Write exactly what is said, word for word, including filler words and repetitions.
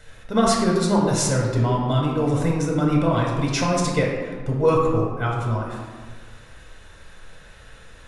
The muscular does not necessarily demand money nor the things that money buys, but he tries to get the workable out of life.